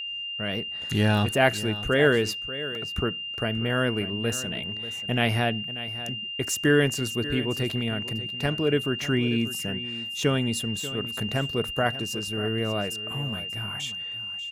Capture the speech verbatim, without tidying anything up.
right? Yeah. It's actually yeah. prayer it's actually, is prayer is pr- primarily, primarily listening. listening. And I had and I had experiences with people taking me on contemplative on retreats, retreats and showing me some sort of contemplative practices where I realized, oh my gosh,